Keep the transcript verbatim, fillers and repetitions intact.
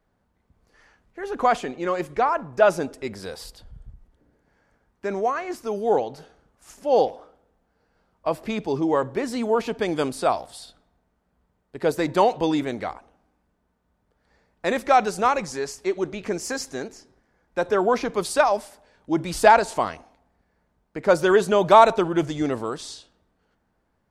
Here's a question. You know, if God doesn't exist, then why is the world full of people who are busy worshiping themselves because they don't believe in God? And if God does not exist, it would be consistent that their worship of self would be satisfying because there is no God at the root of the universe.